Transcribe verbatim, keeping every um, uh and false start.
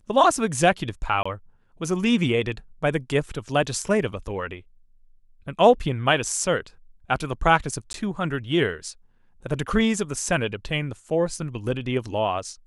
The loss of executive power was alleviated by the gift of legislative authority. An Ulpian might assert, after the practice of two hundred years, that the decrees of the Senate obtained the force and validity of laws.